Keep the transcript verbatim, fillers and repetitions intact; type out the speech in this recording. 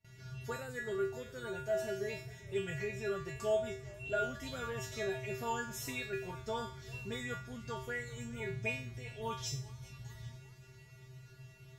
Fuera de los recortes de la tasa de emergencia durante COVID, la última vez que la F O M C recortó medio punto fue en el veinte ocho.